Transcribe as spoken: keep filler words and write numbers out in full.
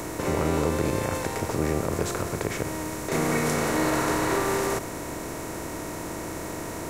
one will be at the conclusion of this competition.